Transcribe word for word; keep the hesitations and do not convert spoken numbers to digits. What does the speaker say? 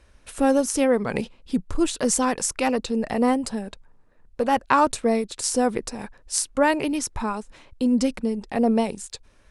For the ceremony, he pushed aside a skeleton and entered. But that outraged servitor sprang in his path, indignant and amazed.